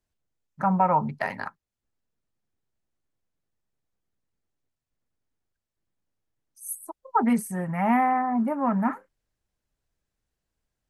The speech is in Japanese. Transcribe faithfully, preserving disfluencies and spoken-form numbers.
頑張ろうみたいな。そうですね。でも、なん